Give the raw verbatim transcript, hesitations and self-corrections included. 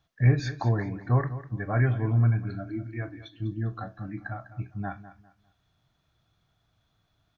Es coeditor de varios volúmenes de la Biblia de Estudio Católica Ignaz.